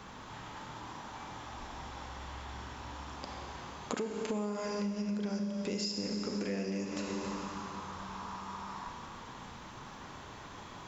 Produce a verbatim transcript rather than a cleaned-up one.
Группа Ленинград, песня «Кабриолет».